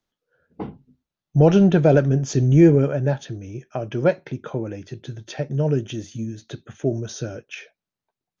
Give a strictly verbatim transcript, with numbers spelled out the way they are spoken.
Modern developments in neuroanatomy are directly correlated to the technologies used to perform research.